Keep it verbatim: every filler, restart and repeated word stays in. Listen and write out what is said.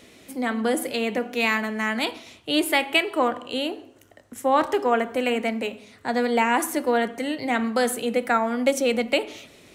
Numbers ഏതൊക്കെയാണെന്നാണ്. ഈ second കോ ഈ fourth കോളത്തിൽ എഴുതണ്ടേ. അത് ലാസ്റ്റ് കോളത്തിൽ നമ്പേഴ്സ് ഇത് കൗണ്ട് ചെയ്തിട്ട്